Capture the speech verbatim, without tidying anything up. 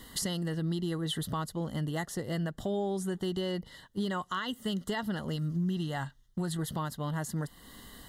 saying that the media was responsible and the exit and the polls that they did. You know, I think definitely media was responsible and has some.